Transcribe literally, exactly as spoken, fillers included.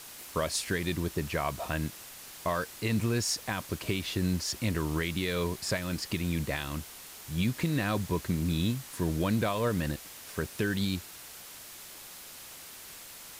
Frustrated with the job hunt? Are endless applications and a radio silence getting you down? You can now book me for one dollar a minute for thirty